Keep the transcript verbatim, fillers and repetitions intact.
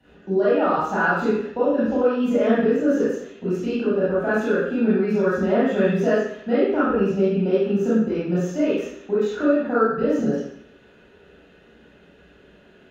Layoffs have to both employees and businesses. We speak with a professor of human resource management who says many companies may be making some big mistakes, which could hurt business.